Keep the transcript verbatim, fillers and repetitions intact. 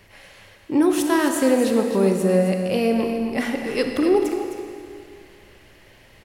Não está a ser a mesma coisa. É... Eu, por muito